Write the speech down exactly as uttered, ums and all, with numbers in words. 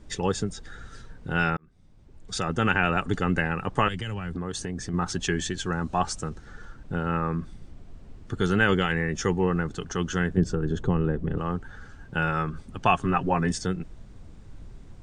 license. Um, so I don't know how that would have gone down. I'll probably get away with most things in Massachusetts around Boston, um, because I never got in any trouble. I never took drugs or anything, so they just kind of left me alone. Um, apart from that one incident